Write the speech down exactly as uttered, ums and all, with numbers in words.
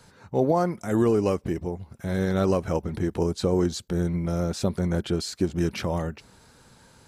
Well, one, I really love people, and I love helping people. It's always been uh, something that just gives me a charge.